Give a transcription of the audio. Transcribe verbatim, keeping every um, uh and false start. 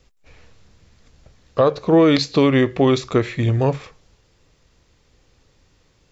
открой историю поиска фильмов